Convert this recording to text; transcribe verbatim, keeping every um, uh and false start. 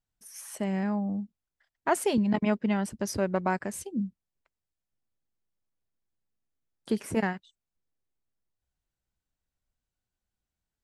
Céu. Assim, na minha opinião, essa pessoa é babaca, sim. O que que você acha?